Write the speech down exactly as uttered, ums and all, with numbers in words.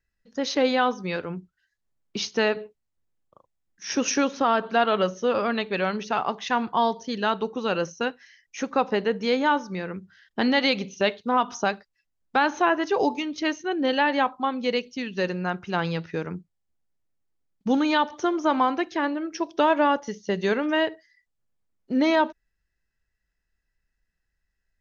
de şey yazmıyorum. İşte şu şu saatler arası, örnek veriyorum, işte akşam altı ile dokuz arası şu kafede diye yazmıyorum. Hani nereye gitsek, ne yapsak? Ben sadece o gün içerisinde neler yapmam gerektiği üzerinden plan yapıyorum. Bunu yaptığım zaman da kendimi çok daha rahat hissediyorum ve ne